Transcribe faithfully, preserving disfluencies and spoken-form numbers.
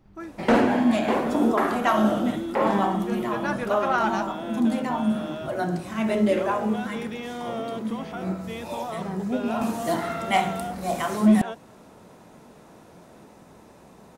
Nhẹ, không còn thấy đau nữa nè, co vòng thấy đau, co vòng không thấy đau nữa. Mỗi lần thì hai bên đều đau, hai cái cổ nè, nhẹ luôn nè.